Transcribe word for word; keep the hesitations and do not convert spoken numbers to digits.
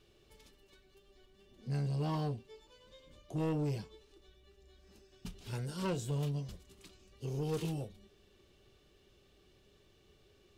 называл Ковия. Она с Доном роду